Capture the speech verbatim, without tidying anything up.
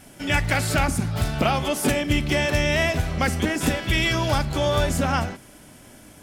Minha cachaça pra você me querer, mas percebi uma coisa.